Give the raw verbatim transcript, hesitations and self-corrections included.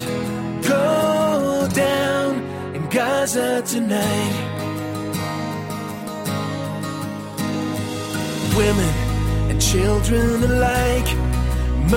Go down in Gaza tonight. Women and children alike